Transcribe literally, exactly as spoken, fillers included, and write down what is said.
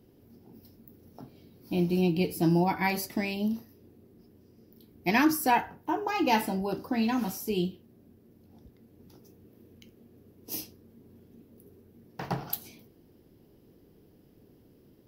And then get some more ice cream. And I'm sorry, I might got some whipped cream. I'm going to see.